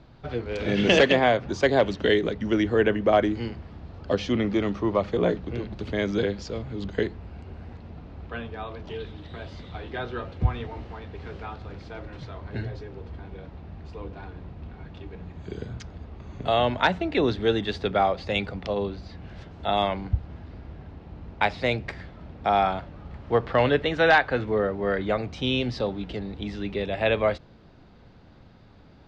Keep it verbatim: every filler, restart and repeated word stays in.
And the second half, the second half was great. Like, you really heard everybody. Mm. Our shooting did improve, I feel like, with, mm. the, with the fans there. So it was great. Brendan Gallivan, Daily Press. Uh, you guys were up twenty at one point. They cut down to like seven or so. How are you guys able to kind of slow it down and uh, keep it in? Yeah. Um, I think it was really just about staying composed. Um, I think uh, we're prone to things like that because we're we're a young team, so we can easily get ahead of ourselves.